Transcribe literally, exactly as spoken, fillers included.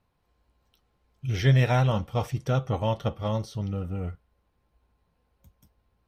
Le général en profita pour entreprendre son neveu.